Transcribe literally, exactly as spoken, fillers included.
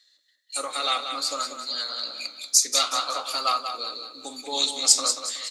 أروح ألعب مثلا سباحة، أروح ألعب جمباز مثلا.